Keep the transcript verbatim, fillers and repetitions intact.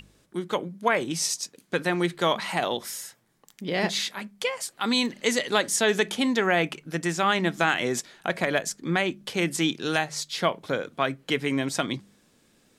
we've got waste, but then we've got health. Yeah. Which I guess, I mean, is it like, so the Kinder Egg, the design of that is, okay, let's make kids eat less chocolate by giving them something